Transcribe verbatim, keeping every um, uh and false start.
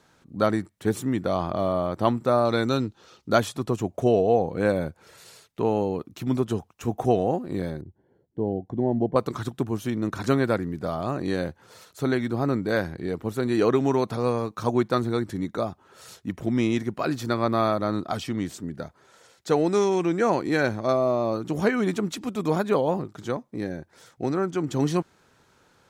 날이 됐습니다. 아, 다음 달에는 날씨도 더 좋고, 예, 또 기분도 좋, 좋고, 예, 또 그동안 못 봤던 가족도 볼 수 있는 가정의 달입니다. 예, 설레기도 하는데, 예, 벌써 이제 여름으로 다가가고 있다는 생각이 드니까 이 봄이 이렇게 빨리 지나가나라는 아쉬움이 있습니다. 자, 오늘은요, 예, 아, 좀 화요일이 좀 찌뿌드도 하죠, 그죠? 예, 오늘은 좀 정신없.